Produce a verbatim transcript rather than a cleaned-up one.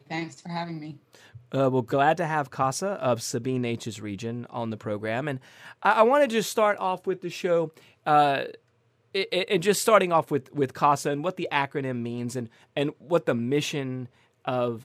Thanks for having me. Uh, well, glad to have Casa of Sabine H's region on the program. And I, I want to just start off with the show uh, it, it, and just starting off with, with Casa and what the acronym means and, and what the mission of